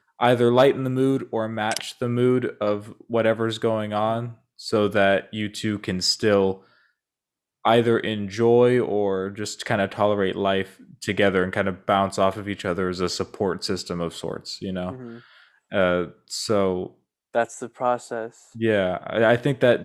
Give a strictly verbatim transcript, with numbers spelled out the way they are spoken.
either lighten the mood or match the mood of whatever's going on, so that you two can still either enjoy or just kind of tolerate life together and kind of bounce off of each other as a support system of sorts, you know? Mm-hmm. Uh, so that's the process. Yeah, I, I think that